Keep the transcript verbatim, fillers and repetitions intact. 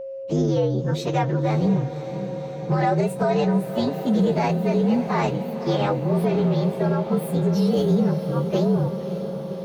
E aí não chegava a lugar nenhum. Moral da história eram sensibilidades alimentares, que alguns alimentos eu não consigo digerir, não, não tenho